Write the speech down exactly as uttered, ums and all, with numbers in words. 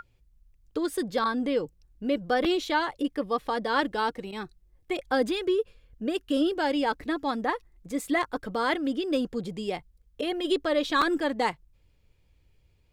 तुस जानदे ओ में ब'रें शा इक वफादार गाह्क रेहां, ते अजें बी में केईं बारी आखना पौंदा ऐ जिसलै अखबार मिगी नेईं पुजदी ऐ। एह् मिगी परेशान करदा ऐ।